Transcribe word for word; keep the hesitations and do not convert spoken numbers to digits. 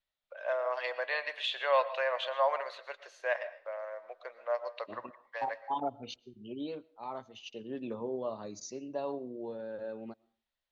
آه، هي مارينا دي في الشرير ولا الطيب؟ عشان انا عمري ما سافرت الساحل، فممكن ان انا اخد تجربة جديدة هناك. اعرف الشرير اعرف الشرير اللي هو هيسندا و... ومارينا.